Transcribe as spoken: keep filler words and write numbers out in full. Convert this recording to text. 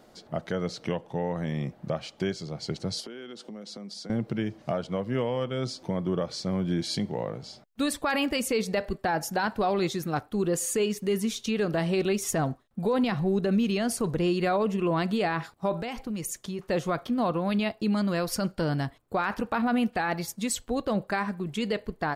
Aquelas que ocorrem das terças às sextas-feiras, começando sempre às nove horas, com a duração de cinco horas. Dos quarenta e seis deputados da atual legislatura, seis desistiram da reeleição. Goni Arruda, Miriam Sobreira, Odilon Aguiar, Roberto Mesquita, Joaquim Noronha e Manuel Santana. Quatro parlamentares disputam o cargo de deputado.